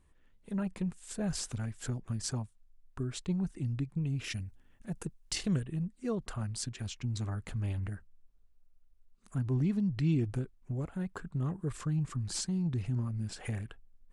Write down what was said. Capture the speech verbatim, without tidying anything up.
and I confess that I felt myself bursting with indignation at the timid and ill-timed suggestions of our commander. I believe indeed that what I could not refrain from saying to him on this head